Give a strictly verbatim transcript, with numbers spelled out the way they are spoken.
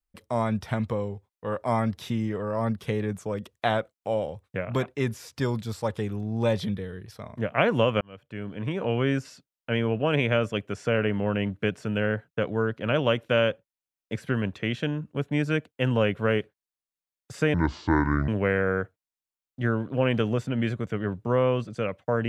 on tempo or on key or on cadence like at all. Yeah. But it's still just like a legendary song. Yeah, I love M F Doom, and he always, I mean, well, one, he has like the Saturday morning bits in there that work, and I like that experimentation with music, and like, right, say in a setting where you're wanting to listen to music with your bros, it's at a party,